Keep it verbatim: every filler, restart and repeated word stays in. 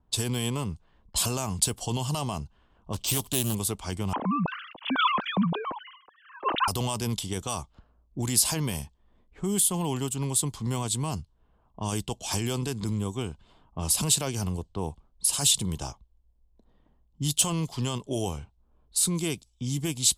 제 뇌에는 달랑 제 번호 하나만 기억되어 있는 것을 발견하고 자동화된 기계가 우리 삶에 효율성을 올려주는 것은 분명하지만 아, 이 또 관련된 능력을 아, 상실하게 하는 것도 사실입니다. 이천구 년 오월 승객 이백이십